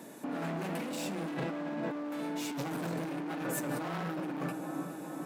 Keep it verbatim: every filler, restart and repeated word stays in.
לגשם, שבחרים על הצוואר